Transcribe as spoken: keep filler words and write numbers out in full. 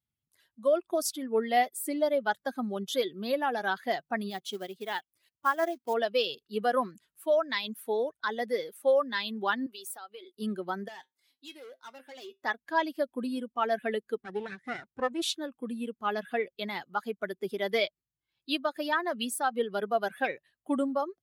Gold கோஸ்டில் உள்ள சில்லறை வர்த்தகம் ஒன்றில் மேலாளராக பணியாற்றி வருகிறார். பலரைப் போலவே இவரும் போர் நைன் போர் அல்லது போர் நைன் ஒன் விசாவில் இங்கு வந்தார். இது அவர்களை தற்காலிக குடியிருப்பாளர்களுக்கு பதிலாக புரொவிஷனல் குடியிருப்பாளர்கள் என வகைப்படுத்துகிறது. இவ்வகையான விசாவில் வருபவர்கள் குடும்பம்